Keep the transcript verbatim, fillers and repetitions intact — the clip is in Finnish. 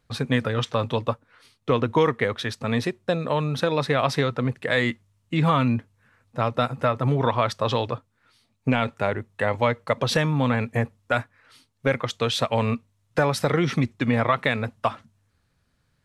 niitä jostain tuolta, tuolta korkeuksista, niin sitten on sellaisia asioita, mitkä ei ihan täältä, täältä muurahaistasolta näyttäydykään. Vaikkapa semmoinen, että verkostoissa on tällaista ryhmittymiä rakennetta